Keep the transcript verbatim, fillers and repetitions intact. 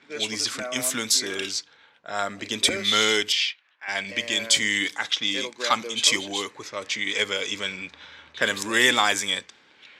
all these different influences um, begin to emerge and begin to actually come into your work without you ever even kind of realizing it.